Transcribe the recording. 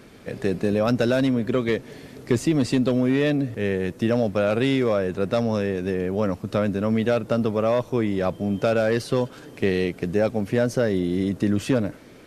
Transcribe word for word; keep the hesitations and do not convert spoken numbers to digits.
Te, te levanta el ánimo y creo que, que sí, me siento muy bien, eh, tiramos para arriba, eh, tratamos de, de, bueno, justamente no mirar tanto para abajo y apuntar a eso que, que te da confianza y, y te ilusiona.